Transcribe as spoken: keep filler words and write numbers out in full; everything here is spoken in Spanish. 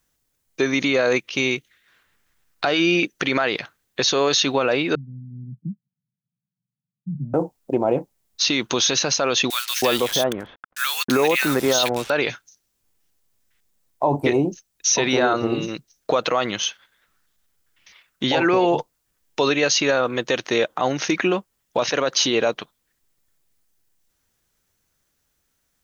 Te diría de que hay primaria. ¿Eso es igual ahí? Ujú. ¿No? Primaria. Sí, pues es hasta los igual doce Igual doce años. años. Luego Luego tendríamos tendríamos, secundaria, Ok, que ok, ok, serían cuatro años. Y ya ok. luego podrías ir a meterte a un ciclo o hacer bachillerato.